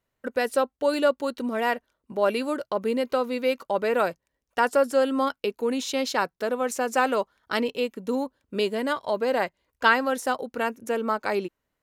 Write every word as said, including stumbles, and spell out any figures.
जोडप्याचो पयलो पूत म्हळ्यार बॉलिवूड अभिनेतो विवेक ओबेरॉय, ताचो जल्म एकुणीश्शें शात्तर वर्सा जालो आनी एक धूव मेघना ओबेराय कांय वर्सां उपरांत जल्माक आयली.